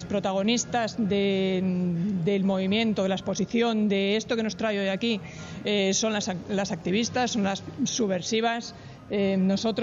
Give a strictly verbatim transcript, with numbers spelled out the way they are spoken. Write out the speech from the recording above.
protagonistas de, del movimiento, de la exposición, de esto que nos trae hoy aquí, eh, son las, las activistas, son las subversivas. Eh, nosotros